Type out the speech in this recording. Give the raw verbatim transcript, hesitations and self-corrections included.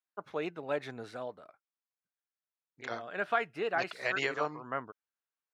never played The Legend of Zelda. You yeah. know, and if I did, like I certainly any of don't them? remember.